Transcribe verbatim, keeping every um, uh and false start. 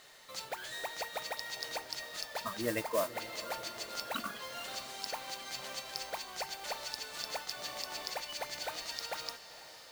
อ๋อเหี้ยเล็กกว่า